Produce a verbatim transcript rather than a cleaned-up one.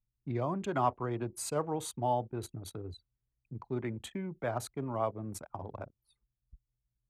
He owned and operated several small businesses, including two Baskin-Robbins outlets.